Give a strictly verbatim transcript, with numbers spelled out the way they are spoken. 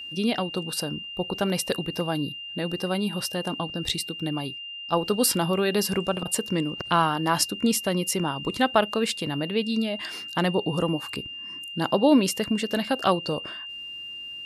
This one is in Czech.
Jedině autobusem, pokud tam nejste ubytovaní. Neubytovaní hosté tam autem přístup nemají. Autobus nahoru jede zhruba dvacet minut a nástupní stanici má buď na parkovišti na Medvědíně, anebo u Hromovky. Na obou místech můžete nechat auto.